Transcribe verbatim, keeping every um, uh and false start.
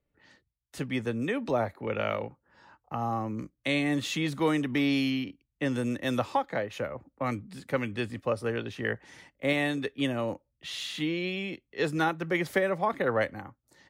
to be the new Black Widow. Um, and she's going to be in the in the Hawkeye show on coming to Disney Plus later this year. And, you know, she is not the biggest fan of Hawkeye right now.